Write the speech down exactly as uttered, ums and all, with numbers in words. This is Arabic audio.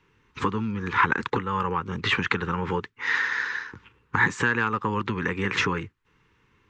فضم الحلقات كلها ورا بعض، ما عنديش مشكله طالما فاضي. بحسها ليها علاقه برضه بالاجيال شويه.